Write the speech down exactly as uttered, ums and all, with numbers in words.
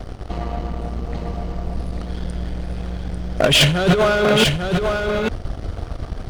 أشهد أن أشهد أن